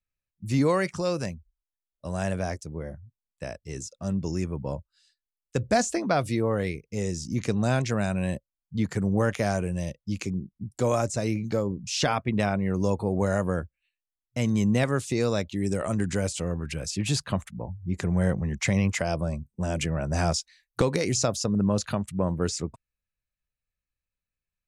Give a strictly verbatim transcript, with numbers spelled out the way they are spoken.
Vuori Clothing, a line of activewear that is unbelievable. The best thing about Vuori is you can lounge around in it. You can work out in it. You can go outside. You can go shopping down in your local wherever. And you never feel like you're either underdressed or overdressed. You're just comfortable. You can wear it when you're training, traveling, lounging around the house. Go get yourself some of the most comfortable and versatile